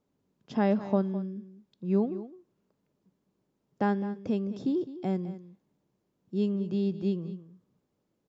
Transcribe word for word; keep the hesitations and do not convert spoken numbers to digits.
Chai Hon Yoong, Tan Teng Kee and Ying E Ding.